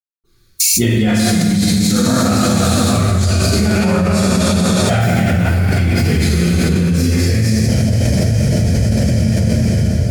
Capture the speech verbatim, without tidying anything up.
Yeah, yes.